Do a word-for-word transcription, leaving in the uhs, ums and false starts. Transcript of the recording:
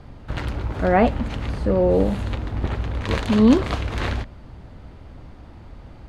Alright, so ni